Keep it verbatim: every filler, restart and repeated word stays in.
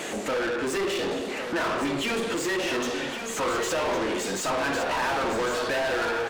third position. Now, we use positions for several reasons. Sometimes a pattern works better